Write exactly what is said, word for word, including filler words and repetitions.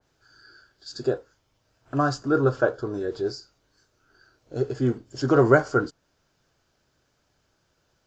just to get a nice little effect on the edges. If you if you've got a reference